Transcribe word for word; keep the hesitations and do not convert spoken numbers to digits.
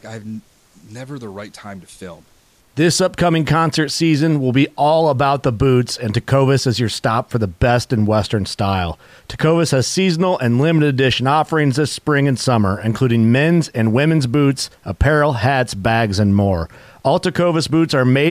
I've n- never the right time to film. This upcoming concert season will be all about the boots, and Tecovas is your stop for the best in Western style. Tecovas has seasonal and limited edition offerings this spring and summer, including men's and women's boots, apparel, hats, bags, and more. All Tecovas boots are made